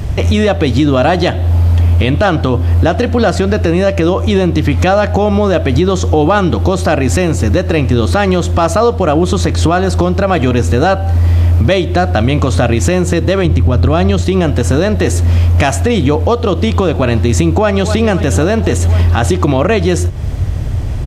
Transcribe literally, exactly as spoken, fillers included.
y de apellido Araya. En tanto, la tripulación detenida quedó identificada como de apellidos Obando, costarricense, de treinta y dos años, pasado por abusos sexuales contra mayores de edad. Beita, también costarricense, de veinticuatro años, sin antecedentes. Castrillo, otro tico de cuarenta y cinco años, sin antecedentes, así como Reyes,